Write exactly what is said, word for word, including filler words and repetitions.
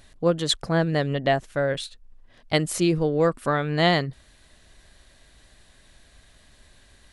We'll just clem them to death first, and see who'll work for him then.